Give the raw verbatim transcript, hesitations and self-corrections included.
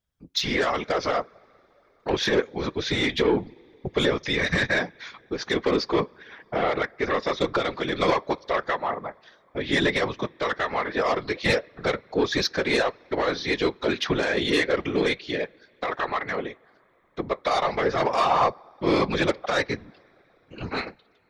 जी हल्का सा उसे उ, उसी जो उपले होती है उसके ऊपर उसको अ, रख के थोड़ा सा उसको गर्म कर लिया, आपको तड़का मारना है। और ये लेके आप उसको तड़का मार दीजिए। और देखिए अगर कोशिश करिए, आपके पास ये जो कलछुल है ये अगर लोहे की है तड़का मारने वाली, तो बता रहा हूँ भाई साहब, आप मुझे लगता है कि